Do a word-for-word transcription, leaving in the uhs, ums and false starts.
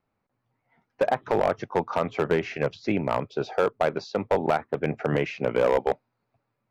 The ecological conservation of seamounts is hurt by the simple lack of information available.